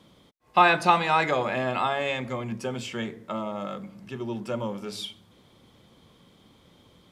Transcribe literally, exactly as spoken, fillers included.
Hi, I'm Tommy Igoe, and I am going to demonstrate, uh, give you a little demo of this